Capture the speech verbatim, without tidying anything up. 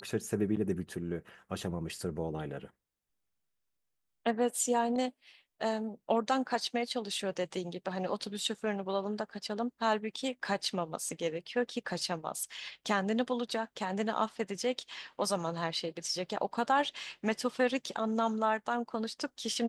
bakış açısı sebebiyle de bir türlü aşamamıştır bu olayları. Evet yani em, oradan kaçmaya çalışıyor dediğin gibi hani otobüs şoförünü bulalım da kaçalım. Halbuki kaçmaması gerekiyor ki kaçamaz. Kendini bulacak, kendini affedecek. O zaman her şey bitecek. Ya o kadar metaforik anlamlardan konuştuk ki şimdi